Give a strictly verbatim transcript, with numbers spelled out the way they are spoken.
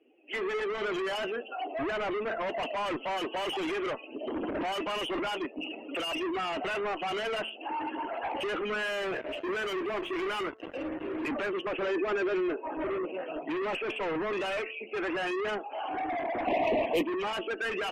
Ήθελε λίγο να βιάζει για να δούμε. Όπα, φάουλ, φάουλ, φάουλ στο κέντρο. Φάουλ πάνω στο κάτι. Τραβήμα, τράβημα φανέλας. Και έχουμε στημένο λοιπόν, ξεκινάμε. Οι παίκτες Πασαραϊκού ανεβαίνουν. Είμαστε στο ογδόντα έξι και δεκαεννιά. Ετοιμάζεται για